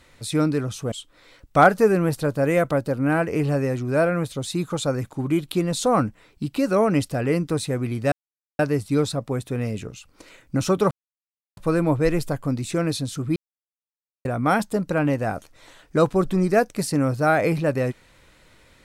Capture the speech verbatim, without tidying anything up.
de los sueños. Parte de nuestra tarea paternal es la de ayudar a nuestros hijos a descubrir quiénes son y qué dones, talentos y habilidades Dios ha puesto en ellos. Nosotros podemos ver estas condiciones en sus vidas de la más temprana edad. La oportunidad que se nos da es la de